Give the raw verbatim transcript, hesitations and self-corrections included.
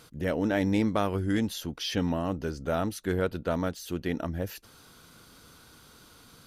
Der uneinnehmbare Höhenzug Chemin des Dames gehörte damals zu den am Heft